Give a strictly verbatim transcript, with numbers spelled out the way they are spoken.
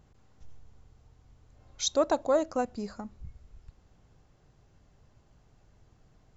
что такое клопиха